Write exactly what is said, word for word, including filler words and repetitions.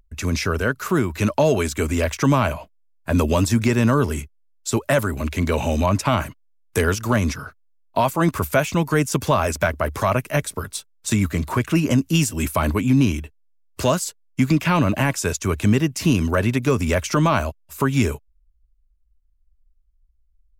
to ensure their crew can always go the extra mile, and the ones who get in early so everyone can go home on time. There's Grainger, offering professional-grade supplies backed by product experts so you can quickly and easily find what you need. Plus, you can count on access to a committed team ready to go the extra mile for you.